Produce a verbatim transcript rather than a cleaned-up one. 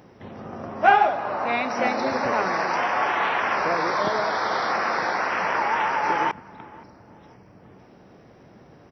Game changing time.